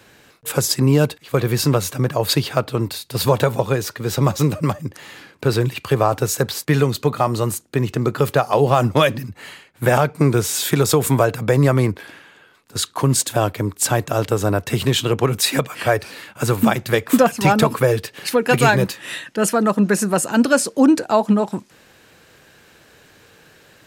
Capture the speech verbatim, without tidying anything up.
fasziniert. Ich wollte wissen, was es damit auf sich hat. Und das Wort der Woche ist gewissermaßen dann mein persönlich privates Selbstbildungsprogramm. Sonst bin ich den Begriff der Aura nur in den Werken des Philosophen Walter Benjamin. Das Kunstwerk im Zeitalter seiner technischen Reproduzierbarkeit, also weit weg von der TikTok-Welt. Ich wollte gerade sagen, das war noch ein bisschen was anderes und auch noch